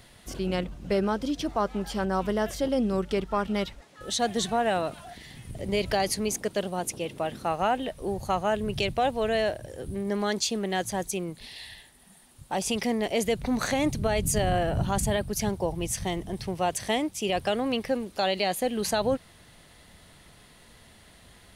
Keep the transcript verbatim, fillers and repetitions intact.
լինել։ Բեմադրիչը պատմությանը ավելացրել են նոր կերպարներ։ Շատ դժվար է ներկայացումից կտրված կերպար խաղալ ու խաղալ մի կերպար, որը նման չի մնացածին։ Այսինքն այս դեպքում խենթ, բայց հասարակության կողմից ընդունված խենթ, իրականում ինքը կարելի ասել լուսավոր